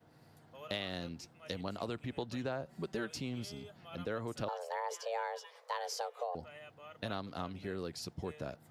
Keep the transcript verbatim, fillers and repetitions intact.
And and when other people do that with their teams and, and their hotels, their S T Rs, that is so cool. And I'm I'm here to like support that.